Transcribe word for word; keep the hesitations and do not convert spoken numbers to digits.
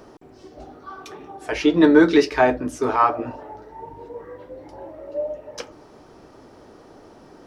verschiedene Möglichkeiten zu haben.